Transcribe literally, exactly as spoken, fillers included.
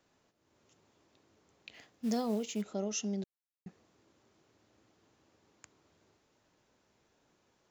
да очень хорошими друзьями